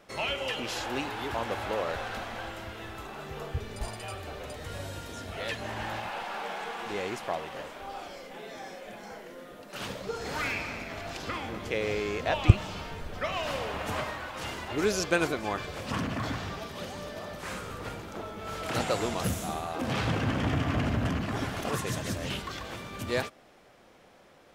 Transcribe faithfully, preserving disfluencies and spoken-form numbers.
He's asleep on the floor. Is he dead? Yeah, he's probably dead. Okay, F D. Who does this benefit more? Not the Luma. Uh, I would say Meta Knight. Yeah.